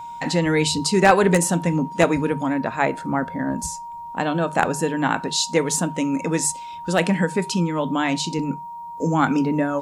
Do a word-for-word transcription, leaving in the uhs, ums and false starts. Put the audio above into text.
generation too, that would have been something that we would have wanted to hide from our parents. I don't know if that was it or not, but she, there was something, it was, it was like in her fifteen year old mind, she didn't want me to know